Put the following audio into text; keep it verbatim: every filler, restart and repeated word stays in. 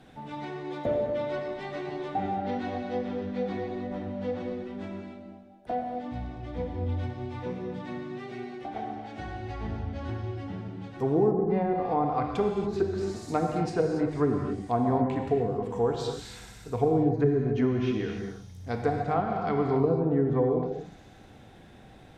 The war began on October sixth, nineteen seventy-three, on Yom Kippur, of course, the holiest day of the Jewish year. At that time, I was eleven years old.